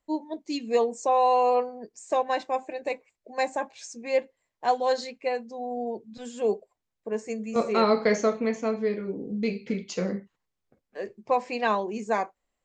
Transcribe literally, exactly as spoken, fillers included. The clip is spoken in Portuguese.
motivo, ele só, só mais para a frente é que começa a perceber a lógica do, do jogo, por assim dizer. Ah, ok, só começa a ver o big picture. Para o final, exato.